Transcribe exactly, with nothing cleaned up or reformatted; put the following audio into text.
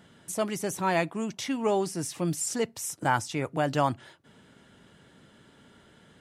Somebody says, hi, I grew two roses from slips last year. Well done.